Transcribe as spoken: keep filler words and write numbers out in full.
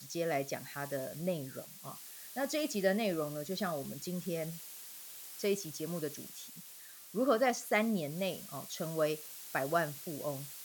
直接来讲它的内容啊。那这一集的内容呢，就像我们今天这一期节目的主题，如何在三年内、哦、成为百万富翁。